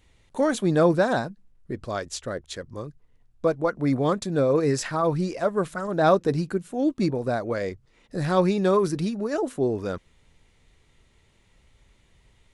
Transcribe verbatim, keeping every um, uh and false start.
"Of course we know that," replied Striped Chipmunk. "But what we want to know is how he ever found out that he could fool people that way, and how he knows that he will fool them."